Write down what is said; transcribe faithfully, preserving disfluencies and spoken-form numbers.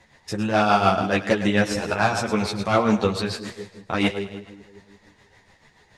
La, la alcaldía se atrasa con ese pago, entonces ahí